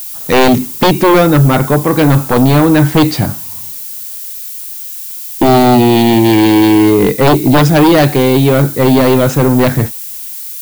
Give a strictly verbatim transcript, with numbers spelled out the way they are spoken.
El título nos marcó porque nos ponía una fecha. Y yo sabía que ella, ella iba a hacer un viaje